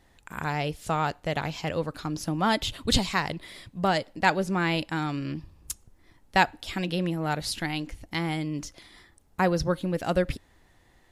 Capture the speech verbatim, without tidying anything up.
I thought that I had overcome so much, which I had, but that was my, um, that kind of gave me a lot of strength. And I was working with other people.